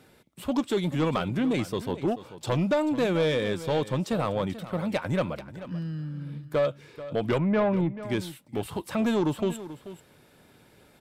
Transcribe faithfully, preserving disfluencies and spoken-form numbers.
소급적인 규정을 만들m에 있어서도 전당대회에서 전체 당원이 투표를 한 게 아니란 말입니다. 음. 그러니까 뭐 몇 명이 뭐 소, 상대적으로 소수